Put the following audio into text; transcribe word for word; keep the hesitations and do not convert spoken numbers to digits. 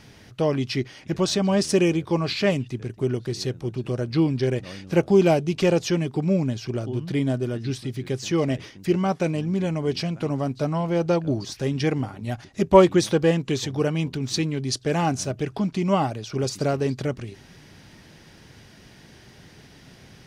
cattolici e possiamo essere riconoscenti per quello che si è potuto raggiungere, tra cui la dichiarazione comune sulla dottrina della giustificazione firmata nel millenovecentonovantanove ad Augusta in Germania. E poi questo evento è sicuramente un segno di speranza per continuare sulla strada intrapresa.